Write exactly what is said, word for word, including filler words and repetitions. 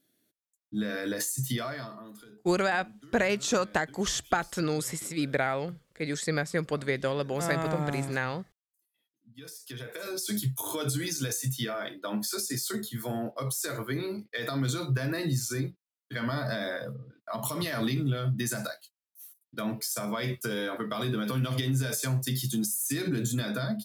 Kurva, prečo takú špatnú si si vybral, keď už si ma s ňou podviedol, lebo on sa mi potom priznal? Il y a ce que j'appelle ceux qui produisent la C T I. Donc ça, c'est ceux qui vont observer, être en mesure d'analyser vraiment euh, en première ligne là, des attaques. Donc ça va être, euh, on peut parler de, mettons, une organisation qui est une cible d'une attaque.